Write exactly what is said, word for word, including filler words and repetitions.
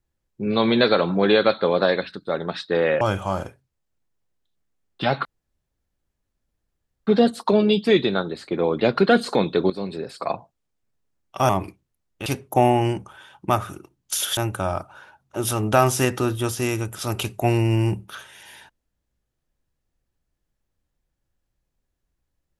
飲みながら盛り上がった話題が一つありまして、はいはい。略奪婚についてなんですけど、略奪婚ってご存知ですか？あ、結婚、まあ、ふなんか、その男性と女性がその結婚